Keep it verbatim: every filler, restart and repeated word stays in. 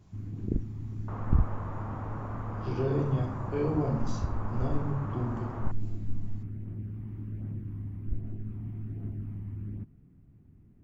Женя Эванс на ютубе.